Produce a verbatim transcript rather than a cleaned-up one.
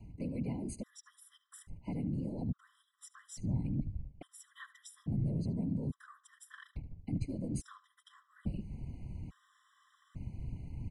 They were downstairs by six, had a meal of wine, and soon after seven there was a rumble of coach outside, and two of them stopped at the cabaret.